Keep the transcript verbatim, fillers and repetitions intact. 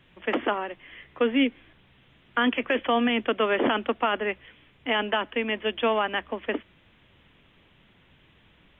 confessare. Così anche questo momento dove il Santo Padre è andato in mezzo a giovani a confessare